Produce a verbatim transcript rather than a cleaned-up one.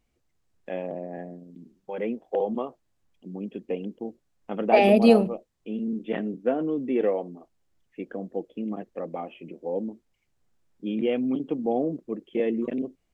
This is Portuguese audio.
É, morei em Roma há muito tempo. Na verdade, eu Sério? morava em Genzano di Roma. Fica um pouquinho mais para baixo de Roma. E é muito bom porque ali é no